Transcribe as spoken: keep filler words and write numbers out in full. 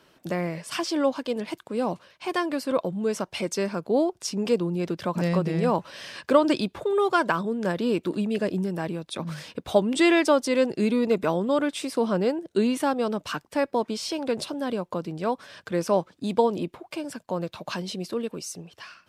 네, 사실로 확인을 했고요. 해당 교수를 업무에서 배제하고 징계 논의에도 들어갔거든요. 네네. 그런데 이 폭로가 나온 날이 또 의미가 있는 날이었죠. 음. 범죄를 저지른 의료인의 면허를 취소하는 의사면허 박탈법이 시행된 첫날이었거든요. 그래서 이번 이 폭행 사건에 더 관심이 쏠리고 있습니다.